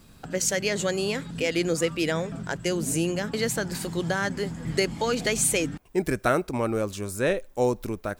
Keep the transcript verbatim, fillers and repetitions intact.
A peixaria Joaninha, que é ali no Zé Pirão, até o Zinga, tem essa dificuldade depois das sete. Entretanto, Manuel José, outro taxista,